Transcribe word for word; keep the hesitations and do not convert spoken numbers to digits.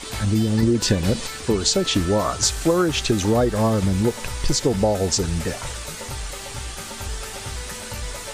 and the young lieutenant, for such he was, flourished his right arm and looked pistol balls in death.